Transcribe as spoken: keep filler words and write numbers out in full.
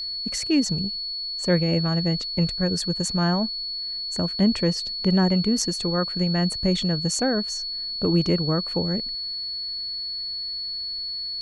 "Excuse me," Sergei Ivanovich interposed with a smile. "Self-interest did not induce us to work for the emancipation of the serfs, but we did work for it."